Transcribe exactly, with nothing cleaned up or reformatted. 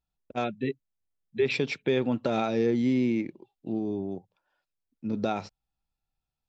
Tá, de- deixa eu te perguntar, aí o, no da